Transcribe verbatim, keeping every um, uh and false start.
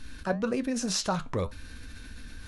I believe he's a stockbroker.